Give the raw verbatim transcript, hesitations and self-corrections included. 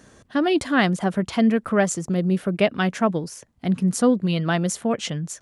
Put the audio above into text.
How many times have her tender caresses made me forget my troubles, and consoled me in my misfortunes?